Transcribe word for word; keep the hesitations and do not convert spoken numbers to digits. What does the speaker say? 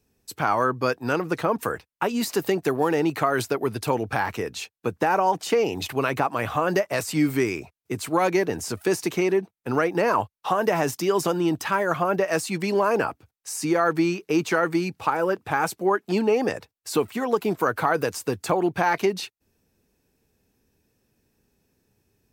power, but none of the comfort. I used to think there weren't any cars that were the total package, but that all changed when I got my Honda S U V. It's rugged and sophisticated, and right now, Honda has deals on the entire Honda S U V lineup. C R V, H R V, Pilot, Passport, you name it. So if you're looking for a car that's the total package,